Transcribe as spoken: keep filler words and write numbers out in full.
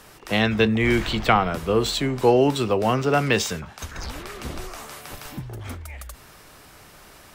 and the new Kitana. Those two golds are the ones that I'm missing.